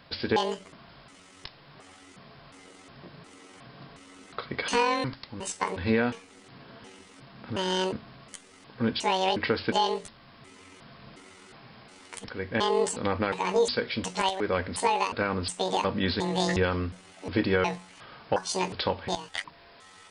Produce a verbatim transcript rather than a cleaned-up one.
C'était click here, and when it's interested in, click end, and I've now got a section to play with. I can slow that down and speed up using the um, video option at the top here.